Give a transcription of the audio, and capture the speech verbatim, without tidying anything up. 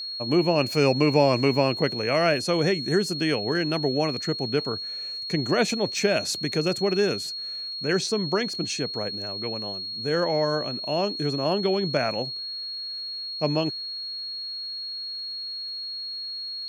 Uh, move on, Phil. Move on. Move on quickly. All right. So, hey, here's the deal. We're in number one of the Triple Dipper. Congressional chess, because that's what it is. There's some brinksmanship right now going on. There are an on, there's an ongoing battle among